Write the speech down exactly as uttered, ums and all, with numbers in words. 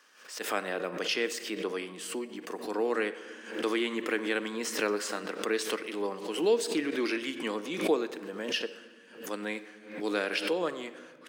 Стефан Адам Бачевський, довоєнні судді, прокурори, довоєнні прем'єр-міністри Олександр Пристор і Леон Козловський, люди вже літнього віку, але тим не менше вони були арештовані.